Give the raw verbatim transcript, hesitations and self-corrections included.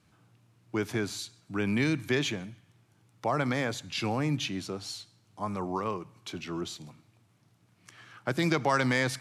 With his renewed vision, Bartimaeus joined Jesus on the road to Jerusalem. I think that Bartimaeus